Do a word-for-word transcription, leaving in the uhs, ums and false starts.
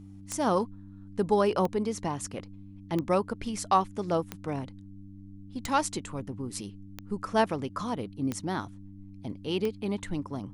So the boy opened his basket and broke a piece off the loaf of bread. He tossed it toward the Woozy, who cleverly caught it in his mouth and ate it in a twinkling.